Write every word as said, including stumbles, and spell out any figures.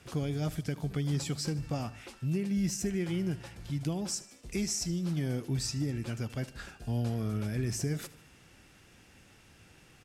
Le chorégraphe est accompagné sur scène par Nelly Célérine qui danse et signe aussi. Elle est interprète en L S F.